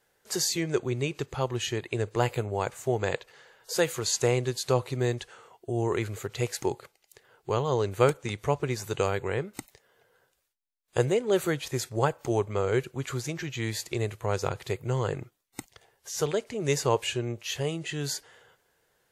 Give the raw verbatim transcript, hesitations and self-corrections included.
Let's assume that we need to publish it in a black and white format, say for a standards document or even for a textbook. Well, I'll invoke the properties of the diagram and then leverage this whiteboard mode which was introduced in Enterprise Architect nine. Selecting this option changes